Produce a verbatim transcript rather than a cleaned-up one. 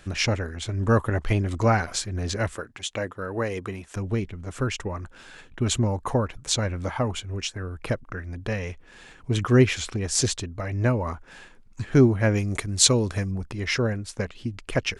the shutters and broken a pane of glass in his effort to stagger away beneath the weight of the first one to a small court at the side of the house in which they were kept during the day, was graciously assisted by Noah, who, having consoled him with the assurance that he'd catch it